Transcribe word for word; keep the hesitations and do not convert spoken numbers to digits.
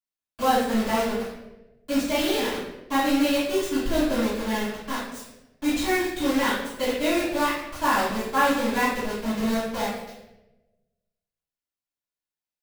was undoubted. His Diana, having made a hasty pilgrimage around the house, returned to announce that a very black cloud was rising rapidly from the northwest.